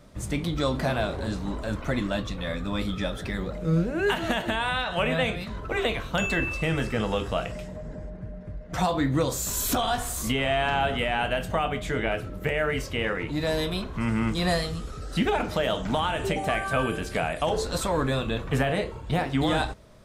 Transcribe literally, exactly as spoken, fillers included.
Stinky Joe kind of is, is pretty legendary, the way he jump scared with. What do you yeah, think? I mean? What do you think Hunter Tim is gonna look like? Probably real sus. Yeah, yeah, that's probably true, guys. Very scary. You know what I mean? Mm-hmm. You know what I mean? So you gotta play a lot of tic-tac-toe with this guy. Oh, that's, that's what we're doing, dude. Is that it? Yeah, you want? Yeah.